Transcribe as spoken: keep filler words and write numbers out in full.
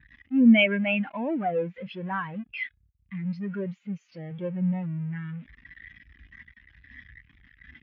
You may remain always, if you like." And the good sister gave a moan.